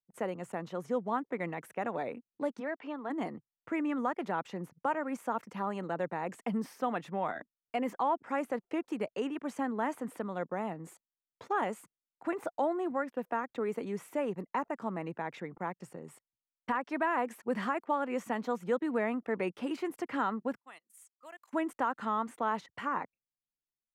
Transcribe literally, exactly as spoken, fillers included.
jet-setting essentials you'll want for your next getaway, like European linen, premium luggage options, buttery soft Italian leather bags, and so much more. And is all priced at fifty to eighty percent less than similar brands. Plus, Quince only works with factories that use safe and ethical manufacturing practices. Pack your bags with high-quality essentials you'll be wearing for vacations to come with Quince. Go to quince dot com slash pack